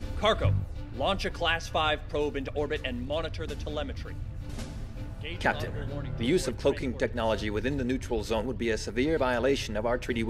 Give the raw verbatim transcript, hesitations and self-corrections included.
Carco, launch a Class five probe into orbit and monitor the telemetry. Captain, the use of cloaking technology within the neutral zone would be a severe violation of our treaty with